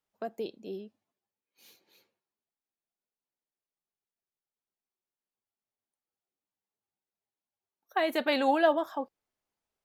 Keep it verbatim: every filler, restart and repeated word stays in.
ปกติดีใครจะไปรู้ล่ะว่าเขา